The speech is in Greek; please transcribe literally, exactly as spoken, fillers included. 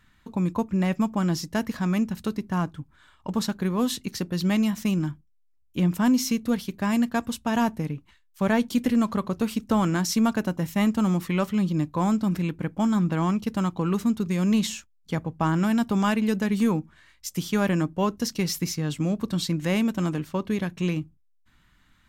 Το κωμικό πνεύμα που αναζητά τη χαμένη ταυτότητά του, όπως ακριβώς η ξεπεσμένη Αθήνα. Η εμφάνισή του αρχικά είναι κάπως παράτερη. Φοράει κίτρινο κροκοτό χιτώνα, σήμα κατά τεθέν των ομοφυλόφιλων γυναικών, των θηλυπρεπών ανδρών και των ακολούθων του Διονύσου. Και από πάνω ένα τομάρι λιονταριού, στοιχείο αρενοπότητας και αισθησιασμού που τον συνδέει με τον αδελφό του Ηρακλή.